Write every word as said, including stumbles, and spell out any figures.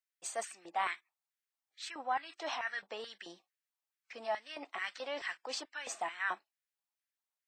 있었습니다. She wanted to have a baby. 그녀는 아기를 갖고 싶어 했어요.